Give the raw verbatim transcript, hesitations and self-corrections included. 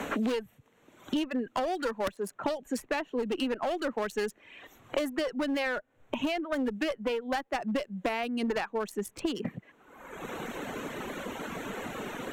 with even older horses, colts especially, but even older horses, is that when they're handling the bit, they let that bit bang into that horse's teeth.